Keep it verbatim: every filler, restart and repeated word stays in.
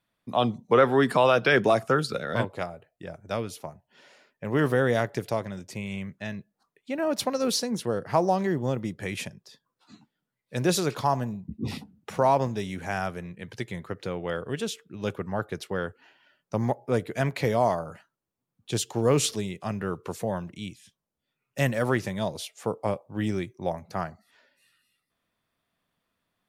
on whatever we call that day, Black Thursday, right? Oh God. Yeah, that was fun. And we were very active talking to the team. And, you know, it's one of those things where how long are you willing to be patient? And this is a common problem that you have in, in particular in crypto where, or just liquid markets where the like M K R just grossly underperformed E T H and everything else for a really long time.